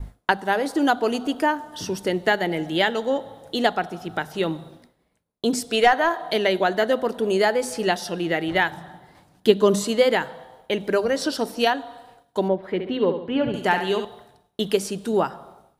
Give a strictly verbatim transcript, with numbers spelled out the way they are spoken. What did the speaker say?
a través de una política sustentada en el diálogo y la participación, inspirada en la igualdad de oportunidades y la solidaridad, que considera el progreso social como objetivo prioritario y que sitúa